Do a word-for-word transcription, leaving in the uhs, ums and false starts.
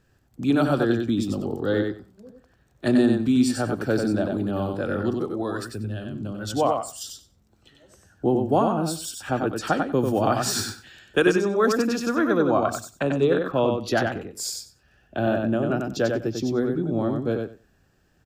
You know how there's bees in the world, right? And then bees have a cousin that we know that are a little bit worse than them, known as wasps. Well, wasps have a type of wasp that is even worse than just a regular wasp, and they're called jackets. Uh, no, not the jacket that you wear to be warm, but